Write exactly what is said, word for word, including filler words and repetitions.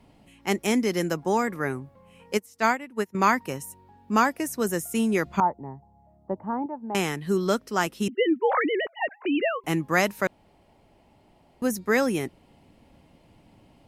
and ended in the boardroom. It started with Marcus. Marcus was a senior partner, the kind of man who looked like he'd been born in a tuxedo and bred for... He was brilliant.